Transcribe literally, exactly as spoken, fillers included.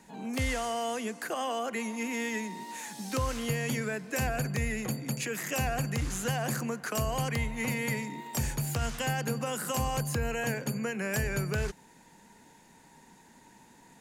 نیای کاری دنیای و دردی که خردی زخم کاری فقط به خاطر منه.